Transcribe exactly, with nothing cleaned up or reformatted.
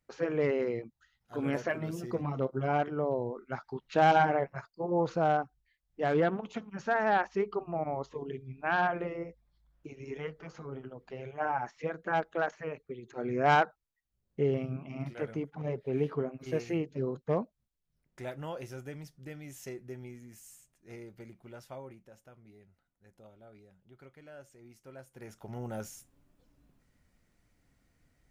se le A lo comienza al ridículo, niño sí. como a doblar lo- las cucharas, las cosas, y había muchos mensajes así como subliminales y directos sobre lo que es la cierta clase de espiritualidad en, en este Claro. tipo de películas. No sé Eh, si te gustó. claro, no, esa es de mis, de mis, eh, de mis eh, películas favoritas también, de toda la vida. Yo creo que las he visto las tres como unas